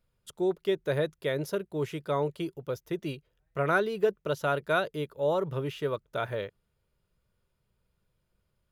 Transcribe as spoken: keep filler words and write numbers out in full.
Scope के तहत cancer कोशिकाओं की उपस्थिति, प्रणालीगत प्रसार का एक और भविष्यवक्ता है.